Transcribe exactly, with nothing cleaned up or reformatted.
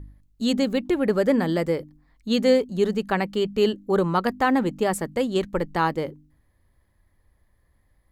இது விட்டுவிடுவது நல்லது, இது இறுதிக் கணக்கீட்டில் ஒரு மகத்தான வித்தியாசத்தை ஏற்படுத்தாது.